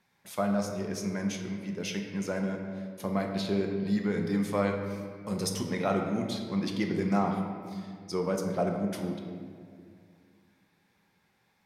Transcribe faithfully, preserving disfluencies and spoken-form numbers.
fallen lassen. Hier ist ein Mensch irgendwie, der schenkt mir seine vermeintliche Liebe in dem Fall und das tut mir gerade gut und ich gebe dem nach, so, weil es mir gerade gut tut.